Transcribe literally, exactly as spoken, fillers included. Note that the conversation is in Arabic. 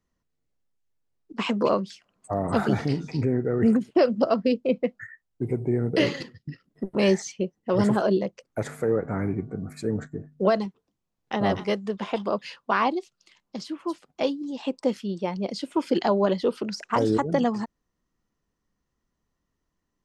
بحبه قوي اه قوي. جامد قوي. بحبه قوي. بجد جامد قوي. ماشي، طب انا اشوف هقول لك. اشوف في اي وقت عادي جدا، مفيش اي مشكله. وانا انا اه بجد بحبه قوي، وعارف اشوفه في اي حتة فيه، يعني اشوفه في الاول، اشوفه في النص، عارف، حتى ايوه. لو